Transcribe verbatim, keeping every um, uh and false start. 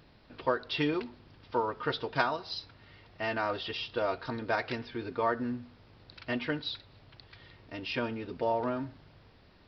part two for Crystal Palace, and I was just uh, coming back in through the garden entrance and showing you the ballroom.